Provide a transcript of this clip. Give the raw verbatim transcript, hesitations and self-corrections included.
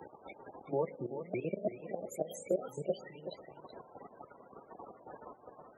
wurden mehrere Prozesse unterstrichen.